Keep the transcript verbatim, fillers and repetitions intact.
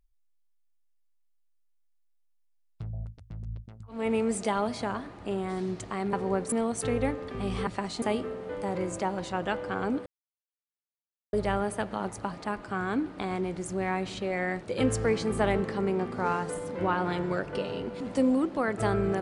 My name is Dalla Shaw, and I'm a web illustrator. I have a fashion site that is dalla shaw dot com. Dallas at blogspot dot com, and it is where I share the inspirations that I'm coming across while I'm working. The mood boards on the